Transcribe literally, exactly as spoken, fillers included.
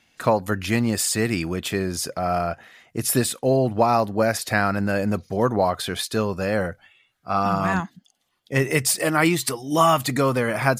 called Virginia City, which is uh, it's this old Wild West town, and the and the boardwalks are still there. Um, oh, wow. It, it's and I used to love to go there. It had